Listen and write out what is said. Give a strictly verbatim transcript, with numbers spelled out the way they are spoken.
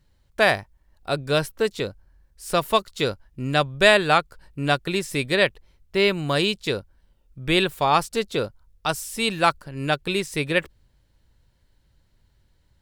अगस्त च सफक च नब्बै लक्ख नकली सिगरट ते मई च बेलफास्ट च अस्सी लक्ख नकली सिगरट